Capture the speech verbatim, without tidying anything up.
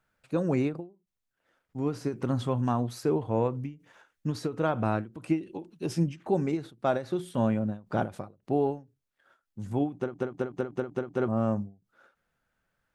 que é um erro você transformar o seu hobby no seu trabalho. Porque, o- assim, de começo parece o sonho, né? O cara fala, pô, vou tra tra tra tra tra tra tra- amo.